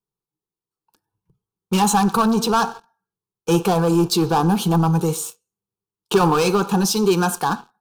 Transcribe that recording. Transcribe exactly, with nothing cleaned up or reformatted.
皆さん、こんにちは。英会話 YouTuber のひなママです。今日も英語を楽しんでいますか？